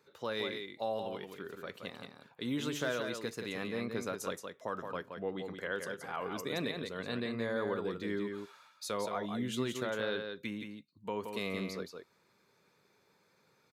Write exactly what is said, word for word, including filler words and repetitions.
play all the way through if I can. I usually try to at least get to the ending because that's like part of like what we compare. It's like how is the ending? Is there an ending there? What do they do? So I usually try to beat both games like